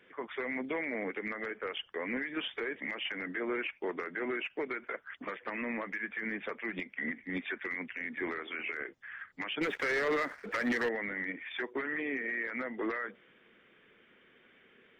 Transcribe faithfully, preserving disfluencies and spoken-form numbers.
К своему дому, это многоэтажка, он увидел, стоит машина, белая Шкода. Белая Шкода — это в основном абилитивные сотрудники Министерства внутренних дел разъезжают. Машина стояла тонированными стеклами, и она была